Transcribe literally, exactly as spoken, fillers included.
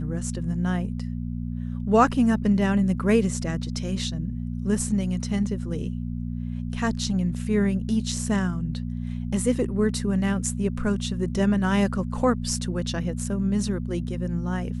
the rest of the night, walking up and down in the greatest agitation, listening attentively, catching and fearing each sound, as if it were to announce the approach of the demoniacal corpse to which I had so miserably given life.